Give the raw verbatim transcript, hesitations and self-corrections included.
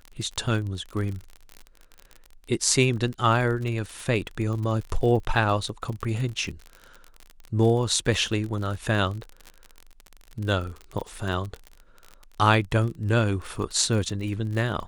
His tone was grim. It seemed an irony of fate beyond my poor powers of comprehension, more especially when I found... No, not found. I don't know for certain even now